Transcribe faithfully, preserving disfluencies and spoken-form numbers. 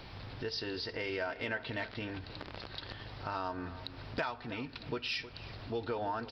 This is a uh, interconnecting um, balcony, which will go on